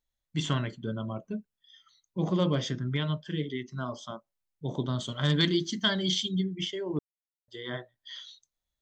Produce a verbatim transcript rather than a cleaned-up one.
Bir sonraki dönem artık. Okula başladım. Bir yandan tır ehliyetini alsam okuldan sonra. Hani böyle iki tane işin gibi bir şey olur bence yani.